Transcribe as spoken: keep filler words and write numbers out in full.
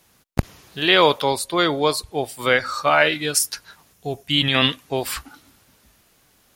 Leo Tolstoy was of the highest opinion of